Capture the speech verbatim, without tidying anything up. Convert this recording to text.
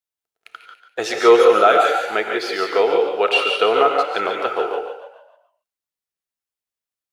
As you go through life, make this your goal, watch the donut and not the hole.